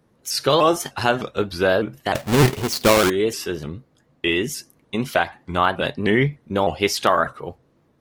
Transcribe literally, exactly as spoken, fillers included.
Scholars have observed that new historicism is, in fact, neither new nor historical.